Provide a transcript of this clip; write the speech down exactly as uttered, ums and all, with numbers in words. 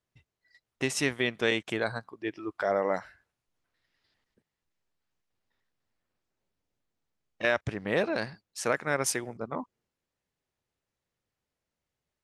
Desse evento aí que ele arranca o dedo do cara lá. É a primeira? Será que não era a segunda, não?